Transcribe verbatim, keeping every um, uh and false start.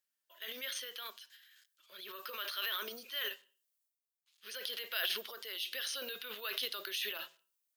La lumière s'est éteinte. On y voit comme à travers un Minitel. Vous inquiétez pas, je vous protège. Personne ne peut vous hacker tant que je suis là.